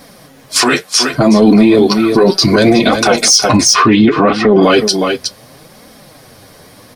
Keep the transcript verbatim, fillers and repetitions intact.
Fritz and O'Neill wrote many attacks on Pre-Raphaelite